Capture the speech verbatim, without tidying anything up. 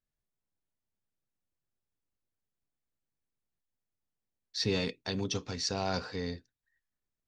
Sí, hay, hay muchos paisajes.